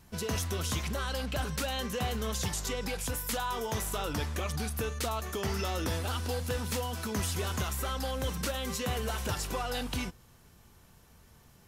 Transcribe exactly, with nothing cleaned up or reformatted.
Sztosik na rękach będę nosić ciebie przez całą salę. Każdy chce taką lalę, a potem wokół świata samolot będzie latać, palemki